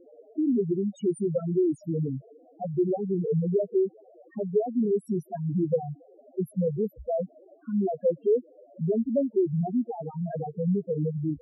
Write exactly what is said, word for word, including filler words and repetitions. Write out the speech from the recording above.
پھر مجرم چھ سو بانوے عیسوی میں عبداللہ بن امیہ کو حجاج نے سیستان بھیجا. اس نے رزق پر حملہ کر کے جنتبل کو بھاری تعداد ادا کرنے پر لگ دی.